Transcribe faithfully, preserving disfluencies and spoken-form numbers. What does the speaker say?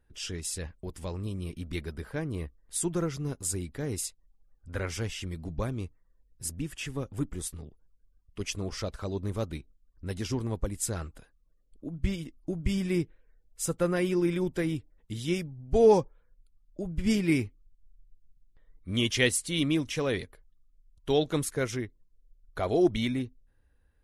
Тшеся от волнения и бега дыхание, судорожно заикаясь, дрожащими губами, сбивчиво выплюснул, точно ушат холодной воды, на дежурного полицианта. «Уби... убили! Сатанаилы лютой! Ей-бо! Убили!» «Не части, мил человек! Толком скажи, кого убили?»